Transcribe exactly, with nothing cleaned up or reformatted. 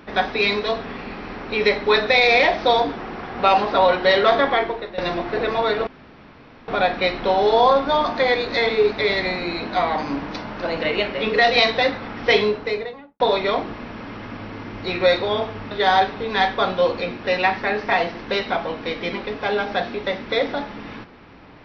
está haciendo, y después de eso vamos a volverlo a tapar porque tenemos que removerlo para que todo el, el, el um, los ingredientes. ingredientes se integren en el pollo, y luego ya al final, cuando esté la salsa espesa, porque tiene que estar la salsita espesa,